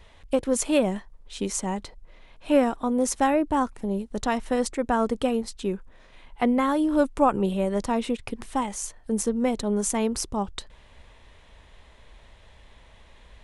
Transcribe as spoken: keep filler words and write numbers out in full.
"It was here," she said, "here on this very balcony that I first rebelled against you, and now you have brought me here that I should confess and submit on the same spot."